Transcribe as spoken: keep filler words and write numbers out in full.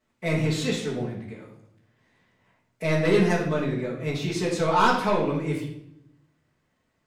and his sister wanted to go. And they didn't have the money to go. And she said, so I told them, if you,